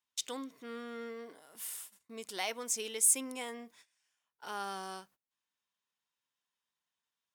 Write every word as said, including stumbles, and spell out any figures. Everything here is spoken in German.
Stunden f- mit Leib und Seele singen, äh,